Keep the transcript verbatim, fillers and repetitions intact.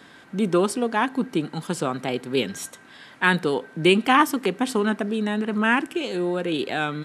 die dos lugar que tem uma gezondheid winst. Então, em caso que a pessoa também não remarque, eu um,